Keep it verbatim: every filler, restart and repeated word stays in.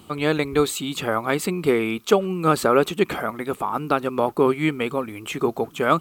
樣嘢令到市場喺星期中嘅時候咧出咗強烈嘅反彈，就莫過於美國聯儲局局長